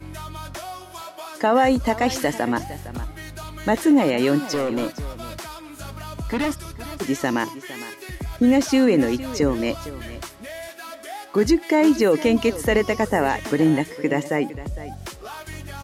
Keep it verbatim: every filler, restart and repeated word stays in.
河合隆久様、松ヶ谷よん丁目、倉筋様、東上野いち丁目。ごじゅっかい以上献血された方はご連絡ください。